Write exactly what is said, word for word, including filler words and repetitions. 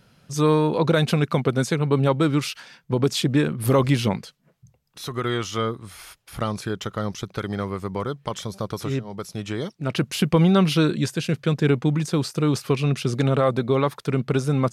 bardzo ograniczonych kompetencjach, no bo miałby już wobec siebie wrogi rząd. Sugerujesz, że w Francji czekają przedterminowe wybory, patrząc na to, co się obecnie dzieje? Znaczy, przypominam, że jesteśmy w Piątej Republice, ustroju stworzonym przez generała de Gaulle'a, w którym prezydent ma